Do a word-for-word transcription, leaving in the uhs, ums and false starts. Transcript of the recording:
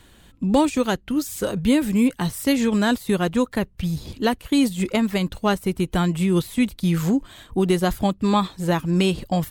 Bonjour à tous, bienvenue à ce journal sur Radio Kapi. La crise du M vingt-trois s'est étendue au sud Kivu où des affrontements armés ont